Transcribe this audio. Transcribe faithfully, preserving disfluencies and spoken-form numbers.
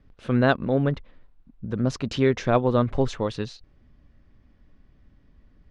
From that moment, the musketeer travelled on post horses.